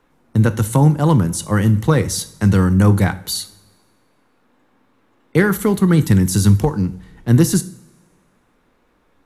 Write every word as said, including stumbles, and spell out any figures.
and that the foam elements are in place and there are no gaps. Air filter maintenance is important, and this is